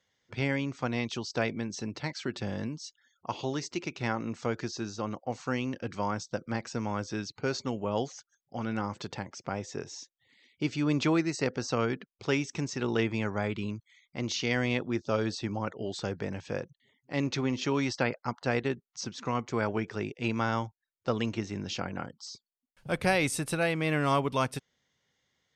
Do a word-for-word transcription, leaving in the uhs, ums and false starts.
Preparing financial statements and tax returns, a holistic accountant focuses on offering advice that maximizes personal wealth on an after-tax basis. If you enjoy this episode, please consider leaving a rating and sharing it with those who might also benefit. And to ensure you stay updated, subscribe to our weekly email. The link is in the show notes. Okay, so today Amina and I would like to